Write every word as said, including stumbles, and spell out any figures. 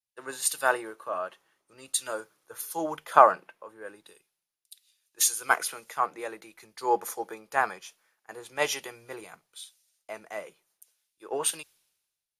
the resistor value required, you'll need to know the forward current of your L E D. This is the maximum current the L E D can draw before being damaged and is measured in milliamps, M A. You also need